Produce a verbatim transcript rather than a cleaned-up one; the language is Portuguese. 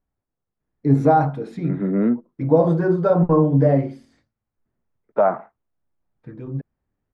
Exato, assim, Uhum. igual os dedos da mão, dez, Tá. entendeu?